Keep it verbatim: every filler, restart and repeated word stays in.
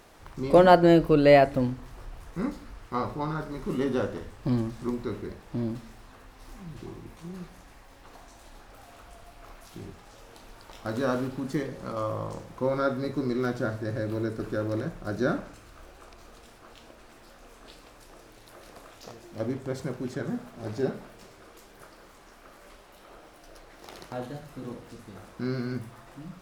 कौन आदमी को ले आया तुम? हाँ, कौन आदमी को ले जाते रूम तक पे। आजा अभी पूछे कौन आदमी को मिलना चाहते हैं, बोले तो क्या बोले? आजा अभी प्रश्न पूछे ना, आजा आजा हम्म